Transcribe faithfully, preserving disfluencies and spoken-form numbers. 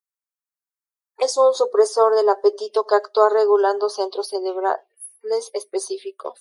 Es un supresor del apetito que actúa regulando centros cerebrales específicos.